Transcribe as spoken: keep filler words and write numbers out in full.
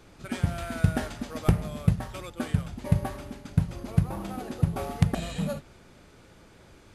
probarlo solo tú y yo.